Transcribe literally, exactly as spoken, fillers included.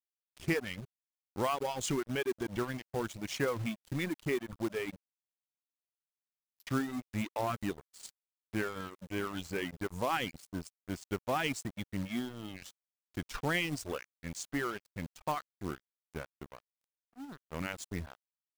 kidding. Rob also admitted that during the course of the show, he communicated with a, through the Ovilus. There, there is a device, this, this device that you can use to translate, and spirits can talk through that device. Hmm. Don't ask me how.